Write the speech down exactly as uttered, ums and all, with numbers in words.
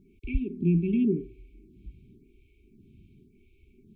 Какая проблема?